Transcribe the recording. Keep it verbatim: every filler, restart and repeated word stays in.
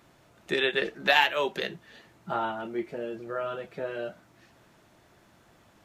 did it that open, um, because Veronica